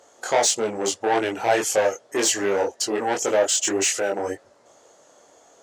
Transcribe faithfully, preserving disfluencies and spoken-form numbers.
Kosman was born in Haifa, Israel, to an Orthodox Jewish family.